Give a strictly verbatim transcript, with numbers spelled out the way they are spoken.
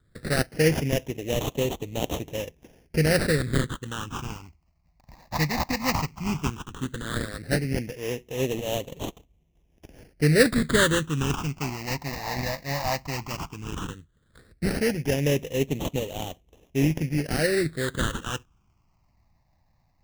Perhaps they connected the west coast of Mexico can also enhance the monsoon. So this gives us a few things to keep an eye on heading into early August. For more detailed information for your local area or outdoor destination, be sure to download the OpenSnow app, where you can view hourly forecasts